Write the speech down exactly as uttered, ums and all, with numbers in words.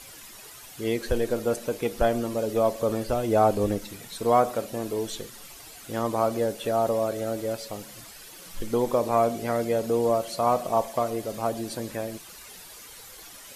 ये एक से लेकर दस तक के प्राइम नंबर है जो आपको हमेशा याद होने चाहिए। शुरुआत करते हैं दो से। यहाँ भाग गया चार बार, यहाँ गया सात बार, फिर दो का भाग यहाँ गया दो बार, सात आपका एक अभाज्य संख्या है।